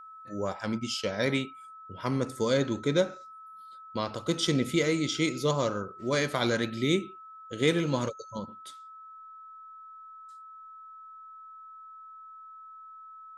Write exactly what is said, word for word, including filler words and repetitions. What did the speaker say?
وحميد الشاعري ومحمد فؤاد وكده. ما اعتقدش ان في اي شيء ظهر واقف على رجليه غير المهرجانات.